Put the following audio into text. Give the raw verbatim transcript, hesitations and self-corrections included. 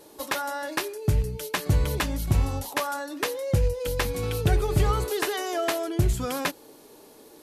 Pourquoi lui? La confiance brisée en une soirée.